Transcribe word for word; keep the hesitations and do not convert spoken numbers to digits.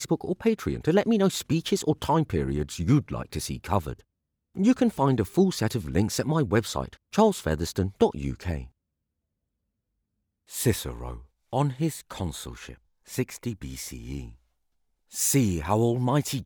Facebook or Patreon to let me know speeches or time periods you'd like to see covered. You can find a full set of links at my website, charles featherston dot U K. Cicero, on his consulship, sixty B C E. See how Almighty